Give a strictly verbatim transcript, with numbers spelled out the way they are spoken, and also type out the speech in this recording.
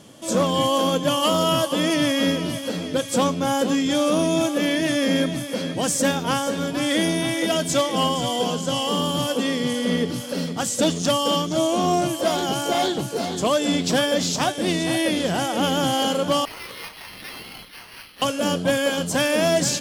تو دادی به تو مدیونیم واسه امنیت و آزادی از تو جا موندن تویی که شبیه هر با لب